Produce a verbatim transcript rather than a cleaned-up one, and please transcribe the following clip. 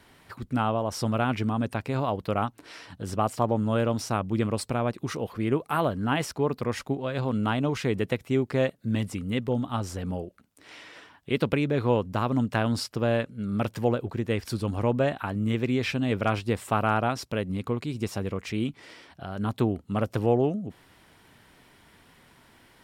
chutnával a som rád, že máme takého autora. S Václavom Neuerom sa budem rozprávať už o chvíľu, ale najskôr trošku o jeho najnovšej detektívke Medzi nebom a zemou. Je to príbeh o dávnom tajomstve, mŕtvole ukrytej v cudzom hrobe a nevyriešenej vražde farára spred niekoľkých desaťročí. Na tú mŕtvolu